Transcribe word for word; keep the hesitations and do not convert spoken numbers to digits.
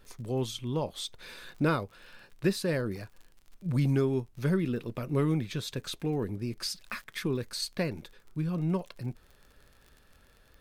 was lost. Now, this area we know very little about. We're only just exploring the ex- actual extent. We are not... En-